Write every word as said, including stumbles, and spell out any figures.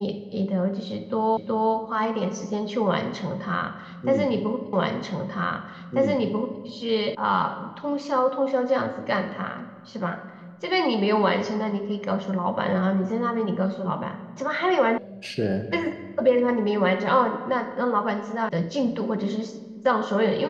也得就是多多花一点时间去完成它，但是你不会完成它，但是你不会就是啊、呃、通宵通宵这样子干它，是吧？这边你没有完成，那你可以告诉老板，然后你在那边你告诉老板怎么还没完成，是，但是特别的话你没有完成哦，那让老板知道的进度或者是让所有人，因为